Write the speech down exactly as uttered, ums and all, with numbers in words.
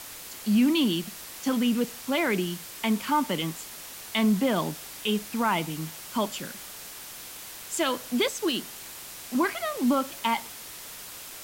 You need to lead with clarity and confidence and build a thriving culture. So this week, we're going to look at